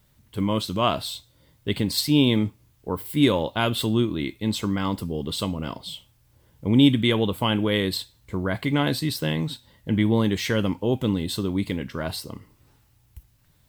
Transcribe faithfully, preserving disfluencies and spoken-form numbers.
to most of us, they can seem or feel absolutely insurmountable to someone else. And we need to be able to find ways to recognize these things and be willing to share them openly so that we can address them.